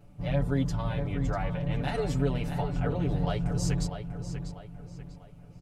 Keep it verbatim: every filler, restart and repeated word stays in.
every time you drive it, and that is really fun. I really like the six like the six like the six like